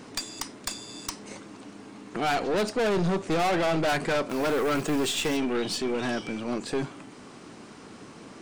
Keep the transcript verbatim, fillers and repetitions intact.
Alright, well, let's go ahead and hook the argon back up and let it run through this chamber and see what happens. Want to?